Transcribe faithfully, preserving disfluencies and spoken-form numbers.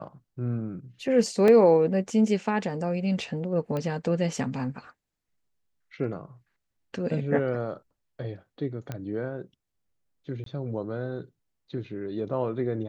啊。嗯，就是所有的经济发展到一定程度的国家都在想办法。是呢。但对，然是，哎呀，这个感觉就是像我们，就是也到了这个年